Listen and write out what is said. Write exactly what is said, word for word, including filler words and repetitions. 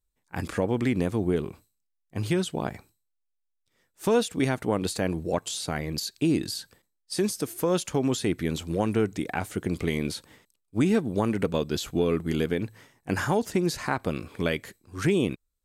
and probably never will. And here's why. First, we have to understand what science is. Since the first Homo sapiens wandered the African plains, we have wondered about this world we live in and how things happen, like rain,